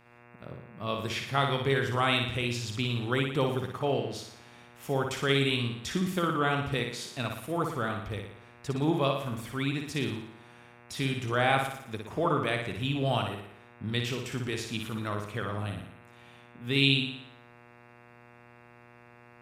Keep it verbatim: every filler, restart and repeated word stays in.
uh, of the Chicago Bears, Ryan Pace, is being raked over the coals for trading two third-round picks and a fourth-round pick to move up from three to two to draft the quarterback that he wanted, Mitchell Trubisky from North Carolina. The